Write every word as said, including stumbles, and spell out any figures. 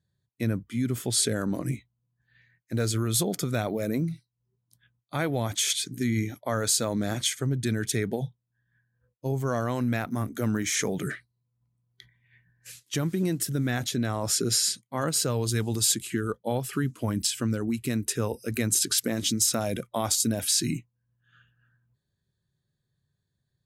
in a beautiful ceremony. And as a result of that wedding, I watched the R S L match from a dinner table over our own Matt Montgomery's shoulder. Jumping into the match analysis, R S L was able to secure all three points from their weekend tilt against expansion side Austin F C.